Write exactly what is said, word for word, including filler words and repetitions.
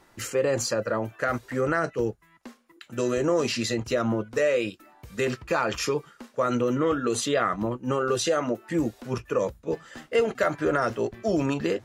differenza tra un campionato dove noi ci sentiamo dei del calcio, quando non lo siamo, non lo siamo più purtroppo, e un campionato umile